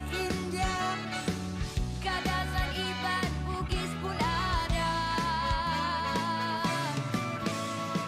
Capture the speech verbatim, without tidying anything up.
Indah, gagasan Iban Bugis pun